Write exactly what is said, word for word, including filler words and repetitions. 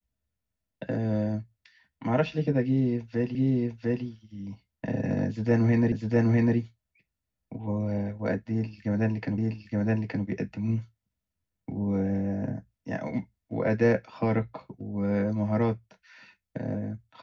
آه ما اعرفش ليه كده جه في بالي جه في بالي آه زيدان وهنري زيدان وهنري و- وقد ايه الجمدان اللي كانوا الجمدان اللي كانوا بيقدموه، و يعني وأداء خارق ومهارات آه